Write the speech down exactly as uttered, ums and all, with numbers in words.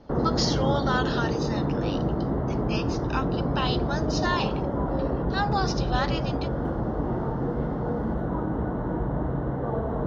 Hooks rolled out horizontally. The text occupied one side and was divided into